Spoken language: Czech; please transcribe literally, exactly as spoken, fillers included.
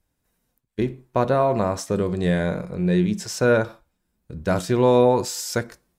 vypadal následovně. Nejvíce se dařilo sektoru